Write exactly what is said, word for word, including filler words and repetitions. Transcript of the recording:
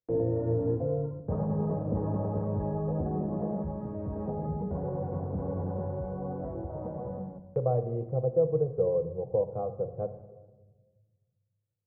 สบายดีข้าพเจ้าพุทธโสนหัวข้อข่าวสำคัญ